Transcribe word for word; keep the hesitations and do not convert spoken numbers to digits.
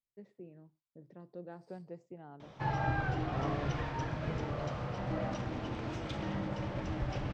Intestino, del tratto gastrointestinale.